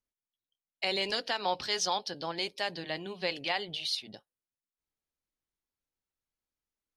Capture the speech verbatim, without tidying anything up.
Elle est notamment présente dans l'État de la Nouvelle-Galles du Sud.